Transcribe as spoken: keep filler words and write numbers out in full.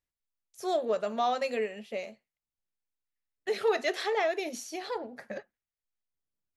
做我的猫那个人谁？对，我觉得他俩有点像。